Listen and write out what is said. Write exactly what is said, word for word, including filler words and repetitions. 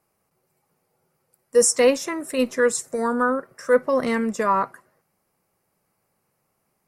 The station features former Triple M jock